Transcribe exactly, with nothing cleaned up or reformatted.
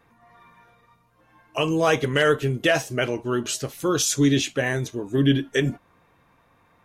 Unlike American death metal groups, the first Swedish bands were rooted in